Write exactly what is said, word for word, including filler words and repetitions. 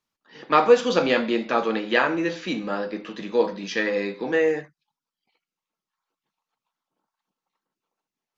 Ma poi scusa, mi è ambientato negli anni del film che tu ti ricordi? Cioè, come...